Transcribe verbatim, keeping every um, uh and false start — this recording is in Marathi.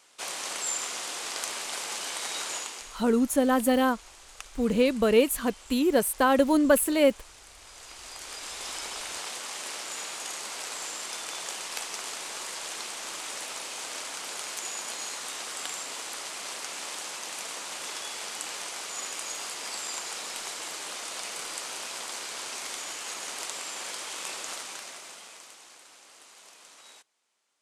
हळू चला जरा. पुढे बरेच हत्ती रस्ता अडवून बसलेत.